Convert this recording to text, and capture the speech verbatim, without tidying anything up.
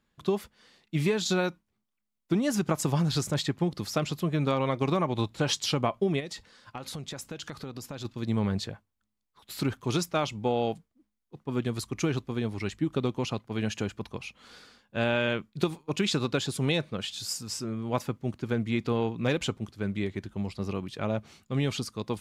punktów i wiesz, że to nie jest wypracowane szesnaście punktów. Z całym szacunkiem do Aarona Gordona, bo to też trzeba umieć, ale to są ciasteczka, które dostajesz w odpowiednim momencie, z których korzystasz, bo odpowiednio wyskoczyłeś, odpowiednio włożyłeś piłkę do kosza, odpowiednio ściąłeś pod kosz. E, to oczywiście to też jest umiejętność. S, s, łatwe punkty w N B A to najlepsze punkty w N B A, jakie tylko można zrobić, ale no mimo wszystko to